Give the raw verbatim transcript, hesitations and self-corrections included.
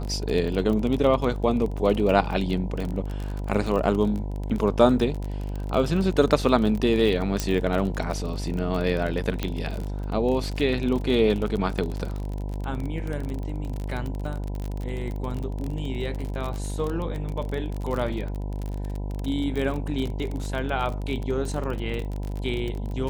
Eh, lo que me gusta de mi trabajo es cuando puedo ayudar a alguien, por ejemplo, a resolver algo importante. A veces no se trata solamente de, vamos a decir, de ganar un caso, sino de darle tranquilidad. ¿A vos qué es lo que, lo que más te gusta? A mí realmente me encanta eh, cuando una idea que estaba solo en un papel cobra vida. Y ver a un cliente usar la app que yo desarrollé, que yo